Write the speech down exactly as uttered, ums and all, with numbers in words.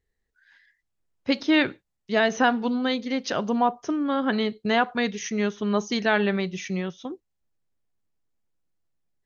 Peki yani sen bununla ilgili hiç adım attın mı? Hani ne yapmayı düşünüyorsun? Nasıl ilerlemeyi düşünüyorsun?